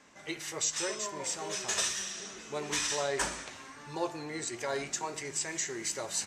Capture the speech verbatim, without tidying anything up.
It frustrates me sometimes when we play modern music, that is twentieth century stuff.